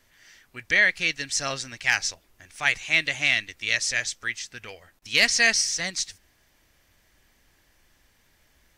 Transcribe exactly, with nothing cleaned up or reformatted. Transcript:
would barricade themselves in the castle and fight hand-to-hand if the S S breached the door. The S S sensed